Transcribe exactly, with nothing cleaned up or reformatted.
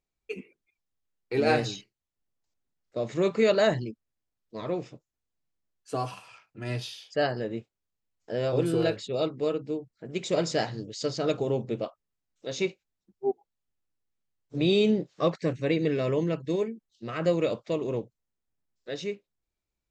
الاهلي. ماشي. في افريقيا الاهلي، معروفة. صح ماشي. سهلة دي. قول اقول لك سؤال. سؤال برضو، هديك سؤال سهل بس اسألك اوروبي بقى. ماشي. مين اكتر فريق من اللي هقولهم لك دول معاه دوري ابطال اوروبا؟ ماشي.